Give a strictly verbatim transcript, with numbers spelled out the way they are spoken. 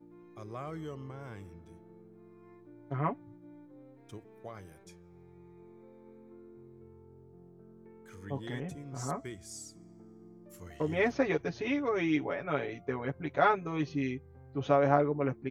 Allow your mind uh-huh. to quiet, creating okay. uh-huh. space for Comienza, yo te sigo y bueno, y te voy explicando, y si tú sabes algo me lo explicas.